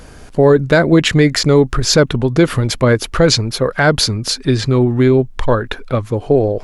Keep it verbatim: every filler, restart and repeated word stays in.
For that which makes no perceptible difference by its presence or absence is no real part of the whole.